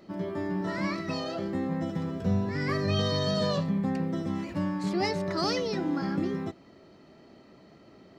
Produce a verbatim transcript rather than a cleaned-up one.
Mommy! Mommy! She was calling you, Mommy.